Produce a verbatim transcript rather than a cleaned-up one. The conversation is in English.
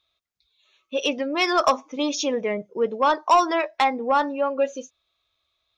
He is the middle of three children, with one older and one younger sister.